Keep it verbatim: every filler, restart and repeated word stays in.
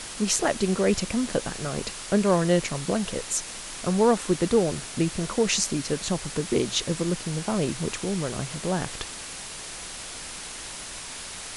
We slept in greater comfort that night, under our inertron blankets, and were off with the dawn, leaping cautiously to the top of the ridge overlooking the valley which Wilma and I had left.